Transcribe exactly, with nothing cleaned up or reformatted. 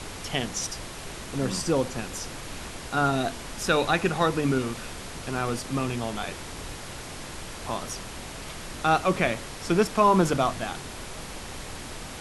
tensed, and they're mm. still tense. Uh, so I could hardly move, and I was moaning all night. Pause. Uh, okay, so this poem is about that.